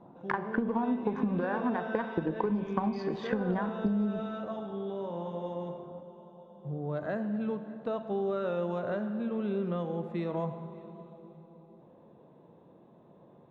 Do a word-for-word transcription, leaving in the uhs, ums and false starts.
À plus grande profondeur, la perte de connaissance survient inévitablement. هو أهل التقوى وأهل المغفرة